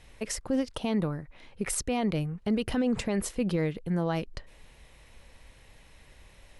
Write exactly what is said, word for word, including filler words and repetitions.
exquisite candor, expanding and becoming transfigured in the light.